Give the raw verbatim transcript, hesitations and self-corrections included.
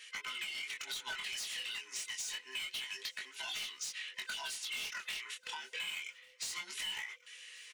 I believe it was one of his feelings that said nature and convulsions and caused the eruption of Pompeii. So there.